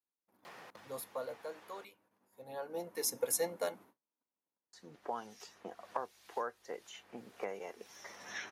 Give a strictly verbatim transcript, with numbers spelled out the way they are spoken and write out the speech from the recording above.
Los palatal tori generalmente se presentan "crossing point" or "portage" in Gaelic.